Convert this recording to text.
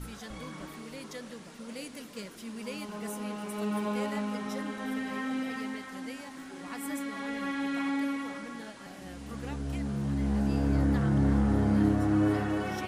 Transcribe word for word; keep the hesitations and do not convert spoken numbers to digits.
في جندوبة، في ولاية جندوبة، في ولاية الكاف، في ولاية قصرين خاصة في تالا تجندوا في الأيامات هذيا وعززنا وعملنا قطاع وعملنا بروجرام كامل.